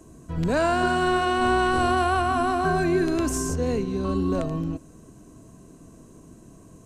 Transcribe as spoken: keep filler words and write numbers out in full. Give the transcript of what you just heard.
Now you say you're lonely.